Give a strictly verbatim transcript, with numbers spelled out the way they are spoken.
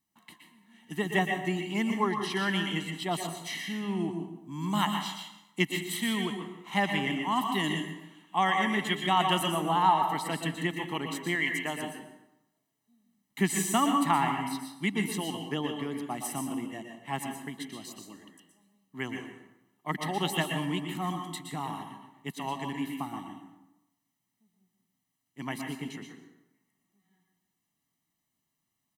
That, that the inward journey is just too much. It's too heavy. And often, our image of God doesn't allow for such a difficult experience, does it? Because sometimes we've been sold a bill of goods by somebody that hasn't preached to us the word, really. Or told us that when we come to God, it's all going to be fine. Am I speaking truth?